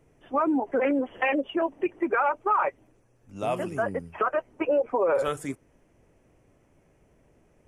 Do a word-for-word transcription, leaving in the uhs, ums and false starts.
swim or play in the sand, she'll pick to go outside. Lovely. It's, just, it's not a thing for her. It's not a thing.